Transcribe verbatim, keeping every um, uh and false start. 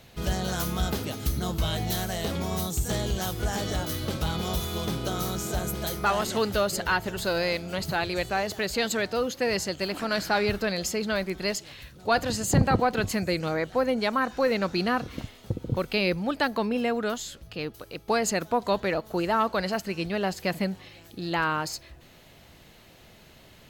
De la mafia nos bañaremos en la playa. Vamos juntos hasta el Vamos juntos a hacer uso de nuestra libertad de expresión, sobre todo ustedes. El teléfono está abierto en el seis nueve tres, cuatro seis cero, cuatro ocho nueve. Pueden llamar, pueden opinar, porque multan con mil euros, que puede ser poco, pero cuidado con esas triquiñuelas que hacen las